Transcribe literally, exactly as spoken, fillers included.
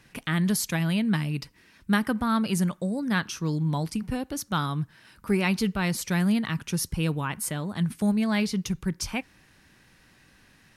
and Australian-made, Maca Balm is an all-natural, multi-purpose balm created by Australian actress Pia Whitesell and formulated to protect